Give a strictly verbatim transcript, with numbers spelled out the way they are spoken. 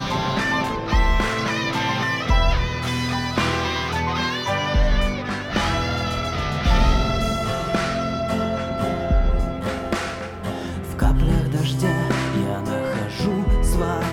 В каплях дождя я нахожу слова.